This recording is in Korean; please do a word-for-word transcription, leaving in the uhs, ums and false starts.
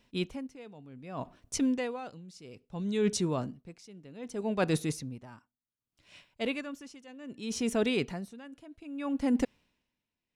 이 텐트에 머물며 침대와 음식, 법률 지원, 백신 등을 제공받을 수 있습니다. 에릭 애덤스 시장은 이 시설이 단순한 캠핑용 텐트